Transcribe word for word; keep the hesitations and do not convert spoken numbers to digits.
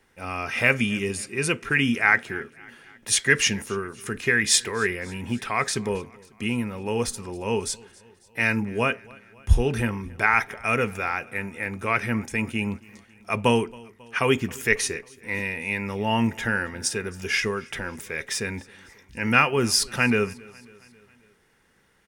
uh, heavy is is a pretty accurate description for, for Carey's story. I mean, he talks about being in the lowest of the lows and what pulled him back out of that and, and got him thinking about how he could fix it in, in the long term instead of the short term fix. And, and that was kind of